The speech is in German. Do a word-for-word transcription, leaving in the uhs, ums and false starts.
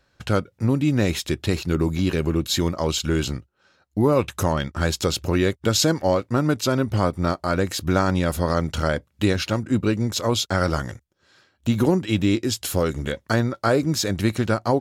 hat nun die nächste Technologierevolution auslösen. WorldCoin heißt das Projekt, das Sam Altman mit seinem Partner Alex Blania vorantreibt. Der stammt übrigens aus Erlangen. Die Grundidee ist folgende: Ein eigens entwickelter